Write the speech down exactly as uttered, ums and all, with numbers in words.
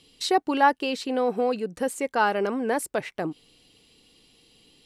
शपुलाकेशिनोः युद्धस्य कारणं न स्पष्टम्।